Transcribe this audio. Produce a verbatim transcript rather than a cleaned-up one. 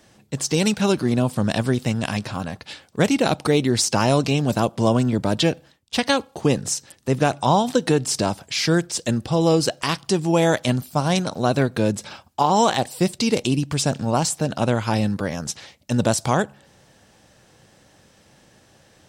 It's Danny Pellegrino from Everything Iconic. Ready to upgrade your style game without blowing your budget? Check out Quince. They've got all the good stuff, shirts and polos, activewear, and fine leather goods, all at fifty to eighty percent less than other high-end brands. And the best part?